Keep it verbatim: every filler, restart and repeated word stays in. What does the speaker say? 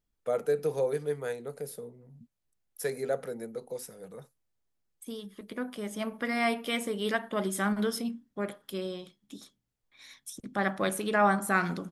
Parte de tus hobbies me imagino que son seguir aprendiendo cosas, ¿verdad? Sí, yo creo que siempre hay que seguir actualizándose porque di, sí, para poder seguir avanzando.